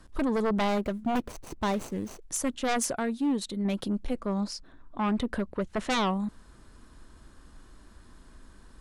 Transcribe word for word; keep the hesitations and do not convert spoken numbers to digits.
Put a little bag of mixed spices, such as are used in making pickles, on to cook with the fowl.